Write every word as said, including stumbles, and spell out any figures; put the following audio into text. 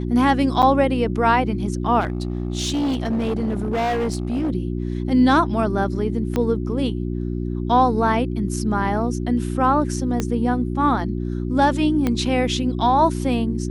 and having already a bride in his art, she a maiden of rarest beauty, and not more lovely than full of glee, all light and smiles, and frolicsome as the young fawn, loving and cherishing all things,